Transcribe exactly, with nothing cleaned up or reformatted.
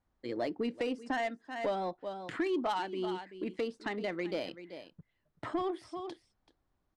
Like we like FaceTime, we FaceTime well, well pre-Bobby, pre-Bobby, we FaceTimed we every day. Every day. Post, Post